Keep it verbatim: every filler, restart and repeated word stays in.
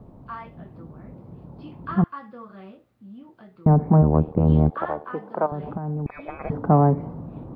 Вот мы вот пение короче, кровать не будем рисковать.